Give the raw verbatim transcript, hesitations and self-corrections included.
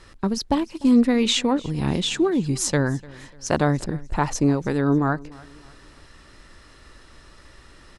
"I was back again very shortly, I assure you, sir," said Arthur, passing over the remark.